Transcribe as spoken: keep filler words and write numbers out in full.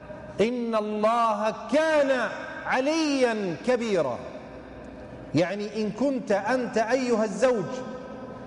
إن الله كان عليا كبيرا. يعني إن كنت أنت أيها الزوج